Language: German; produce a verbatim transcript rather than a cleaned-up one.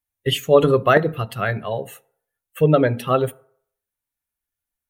Ich fordere beide Parteien auf, fundamentale